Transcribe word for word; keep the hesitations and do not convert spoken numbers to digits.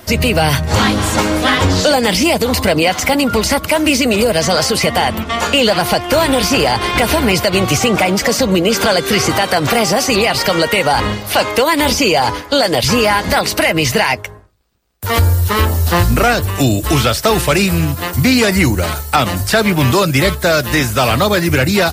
Positiva. L'energia d'uns premiats que han impulsat canvis i millores a la societat. I la de Factor Energia, que fa més de vint-i-cinc anys que subministra electricitat a empreses i llars com la teva. Factor Energia, l'energia dels Premis Drac. RAC u us està oferint Via Lliure, amb Xavi Bundó en directe des de la nova llibreria